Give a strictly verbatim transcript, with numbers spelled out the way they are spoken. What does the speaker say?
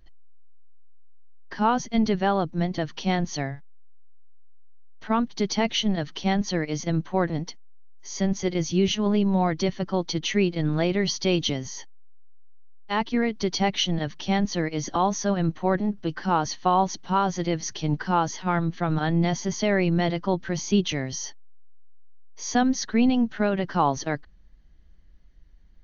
Cause and development of cancer. Prompt detection of cancer is important, since it is usually more difficult to treat in later stages. Accurate detection of cancer is also important because false positives can cause harm from unnecessary medical procedures. Some screening protocols are